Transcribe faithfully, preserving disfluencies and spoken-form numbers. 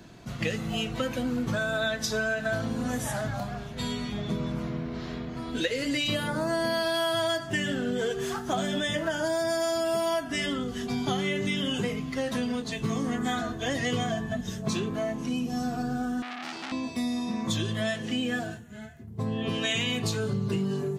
कहीं बदलना जाना सा ले लिया दिल, हाय मेरा दिल, हाय दिल लेकर मुझको ना बहलाना, चुरा लिया चुरा लिया ने जो दिल